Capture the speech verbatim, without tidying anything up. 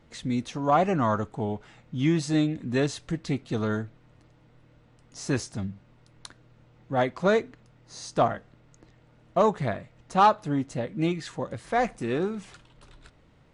me to write an article using this particular system. Right click, start. Okay, top three techniques for effective